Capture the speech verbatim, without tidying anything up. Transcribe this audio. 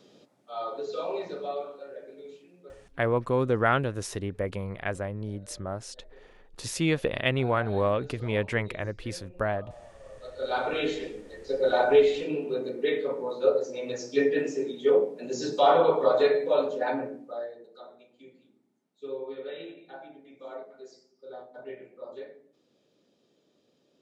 Uh, the song is about a revolution, but I will go the round of the city begging, as I needs must, to see if anyone will give me a drink and a piece of bread. A collaboration. It's a collaboration with a great composer. His name is Clinton Cerijo, and this is part of a project called Jammin' by the company Q T. So we're very happy to be part of this collaborative project.